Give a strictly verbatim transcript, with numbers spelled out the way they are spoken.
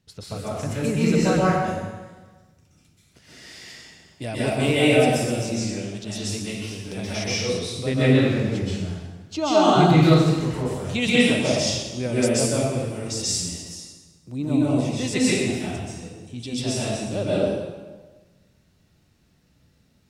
He's a partner. Yeah, yeah, with A I it's easier to just make the entire shows. But they never can change that. John, here's the question. We are stuck with our assistant. We know, we know he's physically talented. He just, he just hasn't developed.